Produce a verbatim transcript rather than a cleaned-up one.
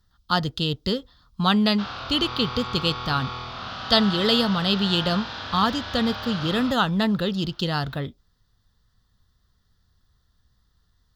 அது கேட்டு மன்னன் திடுக்கிட்டு திகைத்தான். தன் இளைய மனைவியிடம் ஆதித்தனுக்கு இரண்டு அண்ணன்கள் இருக்கிறார்கள்.